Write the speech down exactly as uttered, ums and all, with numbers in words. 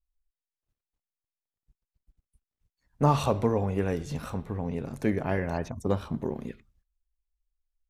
那很不容易了，已经很不容易了。对于 i 人来讲，真的很不容易了。